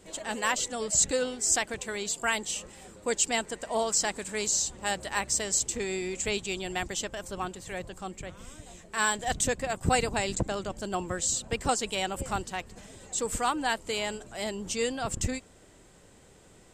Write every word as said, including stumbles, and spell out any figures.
a national school secretaries branch, which meant that all secretaries had access to trade union membership if they wanted throughout the country. And it took uh, quite a while to build up the numbers because, again, of contact. So from that then, in June of two